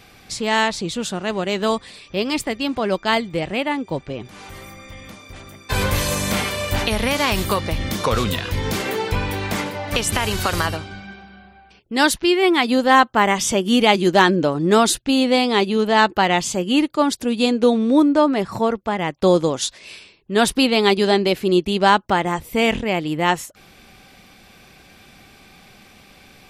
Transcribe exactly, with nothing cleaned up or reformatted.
y Suso Reboredo en este tiempo local de Herrera en COPE. Herrera en COPE. Coruña. Estar informado. Nos piden ayuda para seguir ayudando, nos piden ayuda para seguir construyendo un mundo mejor para todos. Nos piden ayuda en definitiva para hacer realidad